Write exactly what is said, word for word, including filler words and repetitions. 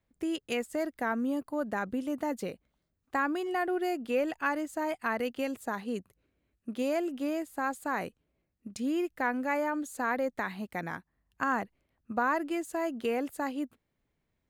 ᱵᱷᱟᱨᱚᱛᱤᱭᱚ ᱮᱥᱮᱨ ᱠᱟᱹᱢᱤᱭᱟᱹ ᱠᱚ ᱫᱟᱹᱵᱤ ᱞᱮᱫᱟ ᱡᱮ ᱛᱟᱢᱤᱞᱱᱟᱲᱩ ᱨᱮ ᱜᱮᱞᱟᱨᱮᱥᱟᱭ ᱟᱨᱮᱜᱮᱞ ᱥᱟᱹᱦᱤᱛ ᱜᱮᱞ ᱜᱮ ᱥᱟᱥᱟᱭ ᱰᱷᱤᱨ ᱠᱟᱝᱜᱟᱭᱟᱢ ᱥᱟᱸᱲ ᱮ ᱛᱟᱦᱮᱸ ᱠᱟᱱᱟ ᱟᱨ ᱵᱟᱨ ᱜᱮᱥᱟᱭ ᱜᱮᱞ ᱥᱟᱹᱦᱤᱛ